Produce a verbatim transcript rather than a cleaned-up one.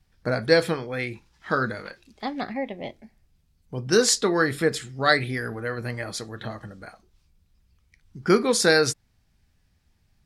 but I've definitely heard of it. I've not heard of it. Well, this story fits right here with everything else that we're talking about. Google says